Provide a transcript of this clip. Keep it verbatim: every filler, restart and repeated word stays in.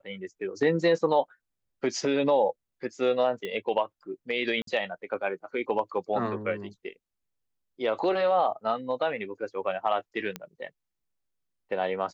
らいいんですけど、全然その、普通の、普通のなんていうエコバッグ、メイドインチャイナって書かれたエコバッグがポンと送られてきて、いや、これは何のために僕たちお金払ってるんだみたいな、ってなります